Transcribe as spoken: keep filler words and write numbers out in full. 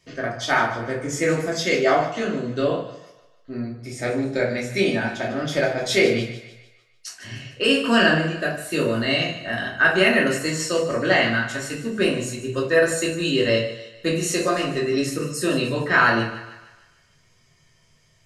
tracciato, perché se lo facevi a occhio nudo, mh, ti saluto Ernestina, cioè non ce la facevi. E con la meditazione eh, avviene lo stesso problema, cioè se tu pensi di poter seguire pedissequamente delle istruzioni vocali